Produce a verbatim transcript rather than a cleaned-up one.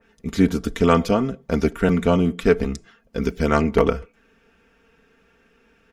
included the Kelantan and the Terengganu keping and the Penang dollar.